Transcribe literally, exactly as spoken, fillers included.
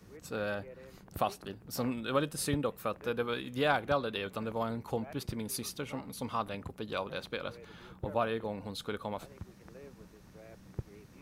fast vid. Som, det var lite synd dock för att det var, jag ägde aldrig det, utan det var en kompis till min syster som, som hade en kopia av det spelet. Och varje gång hon skulle komma